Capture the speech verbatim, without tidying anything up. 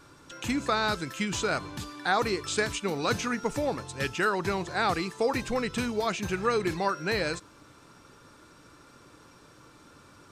Q fives and Q sevens. Audi Exceptional Luxury Performance at Gerald Jones Audi, forty twenty-two Washington Road in Martinez.